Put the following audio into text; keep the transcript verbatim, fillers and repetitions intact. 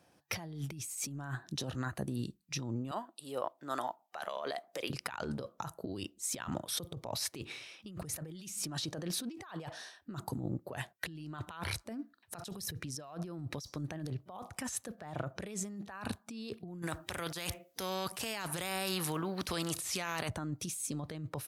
caldissima giornata di giugno. Io non ho parole per il caldo a cui siamo sottoposti in questa bellissima città del sud Italia, ma comunque, clima a parte, faccio questo episodio un po' spontaneo del podcast per presentarti un progetto che avrei voluto iniziare tantissimo tempo